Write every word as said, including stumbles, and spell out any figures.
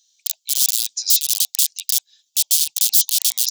i la realització de la pràctica no tenir pens com només